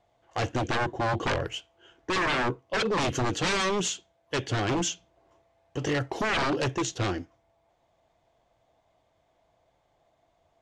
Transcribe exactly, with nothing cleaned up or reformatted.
I think they were cool cars. They were ugly for the times, at times, but they are cool at this time.